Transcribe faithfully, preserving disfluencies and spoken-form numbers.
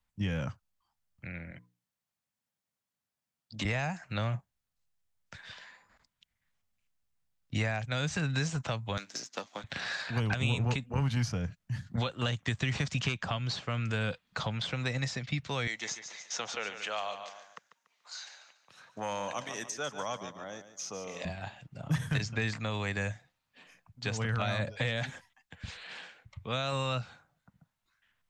Yeah. Mm. Yeah, no. Yeah, no, this is this is a tough one. This is a tough one. Wait, I mean, what, could, what would you say? What, like, the three hundred fifty K comes from the comes from the innocent people, or you're just some sort of job? Well, I mean, it said robbing, right? So yeah, no, there's there's no way to justify no way it. it. Yeah. Well,